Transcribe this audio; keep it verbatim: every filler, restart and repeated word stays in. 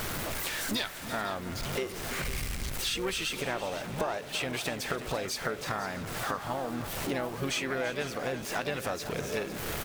Yeah. Um, it, she wishes she could have all that, but she understands her place, her time, her home, you know, who she really identifies, identifies with. It,